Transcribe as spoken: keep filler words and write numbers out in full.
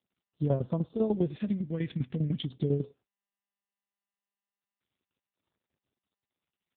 Yes, I'm still with heading away from film, which is good.